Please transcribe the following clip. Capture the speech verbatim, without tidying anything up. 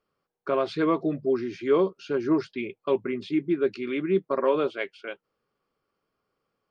que la seva composició s'ajusti al principi d'equilibri per raó de sexe.